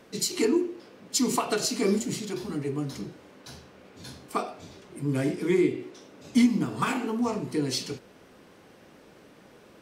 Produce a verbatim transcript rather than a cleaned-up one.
Itsikaloha tsy ho fantatsika mihitsy ho sitrapon'Andriamanitra io fa na hoe inona marina moa ary ny tena sitrapona